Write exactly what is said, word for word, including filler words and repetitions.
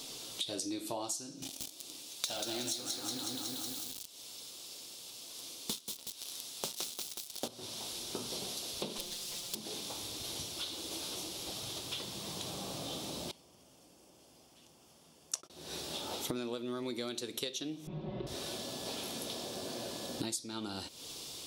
which has new faucet, tub and surround. From the living room we go into the kitchen. Nice amount of